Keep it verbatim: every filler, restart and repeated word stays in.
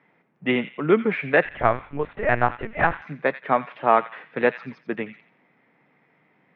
Den olympischen Wettkampf musste er nach dem ersten Wettkampftag verletzungsbedingt